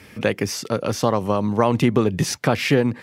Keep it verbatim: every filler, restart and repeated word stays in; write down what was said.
like a, a sort of um, roundtable, a discussion